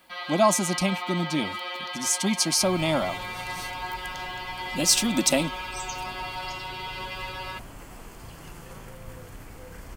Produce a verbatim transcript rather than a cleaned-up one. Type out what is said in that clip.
What else is a tank gonna do? The streets are so narrow. That's true, the tank